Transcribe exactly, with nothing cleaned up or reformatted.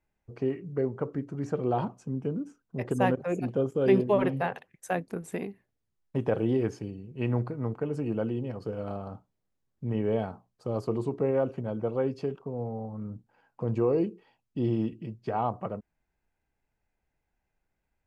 que ve un capítulo y se relaja, ¿sí me entiendes? Como que no Exacto, no, necesitas no ahí importa, exacto, sí. y te ríes y, y nunca, nunca le seguí la línea, o sea, ni idea. O sea, solo supe al final de Rachel con, con Joey y, y ya, para